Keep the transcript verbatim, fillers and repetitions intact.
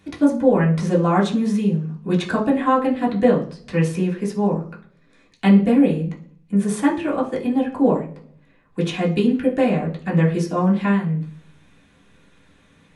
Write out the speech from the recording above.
It was borne to the large museum which Copenhagen had built to receive his work, and buried in the centre of the inner court, which had been prepared under his own hand.